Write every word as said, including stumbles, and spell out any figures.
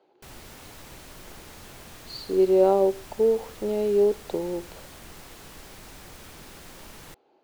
сериал кухня ютуб